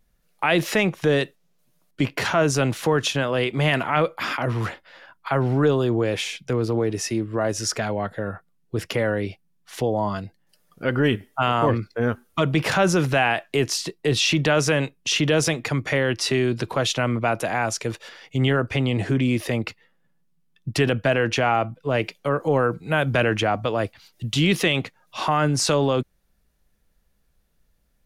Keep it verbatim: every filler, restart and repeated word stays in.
I think that because unfortunately, man, I, I, I really wish there was a way to see Rise of Skywalker with Carrie full on. Agreed. Um, of course. Yeah. But because of that, it's, it's she doesn't she doesn't compare to the question I'm about to ask of, in your opinion, who do you think did a better job, like, or or not better job, but like, do you think Han Solo